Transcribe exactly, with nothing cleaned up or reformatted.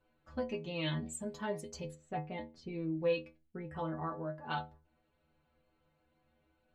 click again. Sometimes it takes a second to wake free color artwork up.